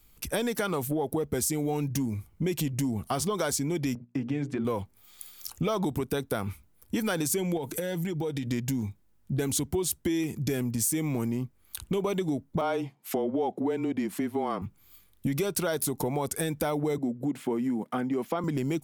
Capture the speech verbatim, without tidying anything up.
Any kind of work where person won't do, make it do, as long as you know they against the law. Law go protect them. If not the same work everybody they do, them supposed pay them the same money. Nobody go buy for work where no they favor them. You get right to come out, enter where go good for you and your family, make